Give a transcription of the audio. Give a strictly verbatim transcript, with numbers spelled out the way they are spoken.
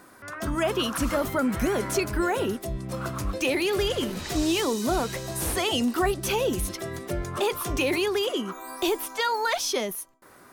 Ready to go from good to great. Dairylee. New look, same great taste. It's Dairylee. It's delicious.